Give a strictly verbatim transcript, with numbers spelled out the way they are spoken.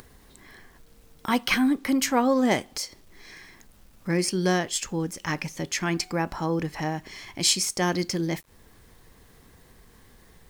I can't control it. Rose lurched towards Agatha, trying to grab hold of her as she started to lift.